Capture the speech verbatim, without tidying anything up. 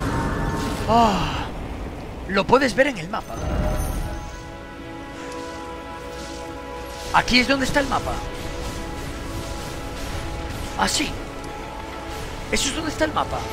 Oh, lo puedes ver en el mapa. Aquí es donde está el mapa. Así. Eso es donde está el mapa.